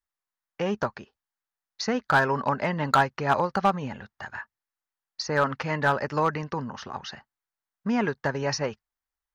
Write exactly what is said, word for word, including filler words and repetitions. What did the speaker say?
Ei toki. Seikkailun on ennen kaikkea oltava miellyttävä. Se on Kendall et Lordin tunnuslause. Miellyttäviä seikkoja.